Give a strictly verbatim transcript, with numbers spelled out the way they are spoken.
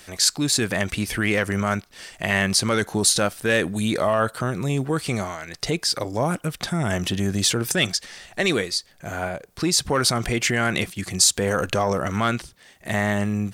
an exclusive M P three every month, and some other cool stuff that we are currently working on. It takes a lot of time to do these sort of things. Anyways, uh, please support us on Patreon if you can spare a dollar a month, and